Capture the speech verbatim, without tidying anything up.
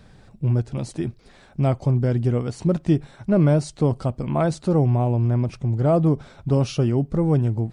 umetnosti. Nakon Bergerove smrti na mesto kapelmajstora u malom nemačkom gradu došao je upravo njegov